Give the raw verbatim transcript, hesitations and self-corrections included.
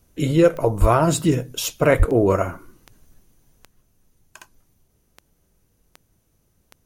Ier op woansdei sprekoere.